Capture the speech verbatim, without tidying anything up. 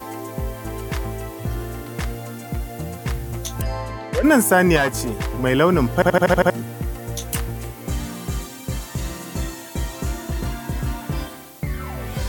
Wannan saniya ce mai launin fari.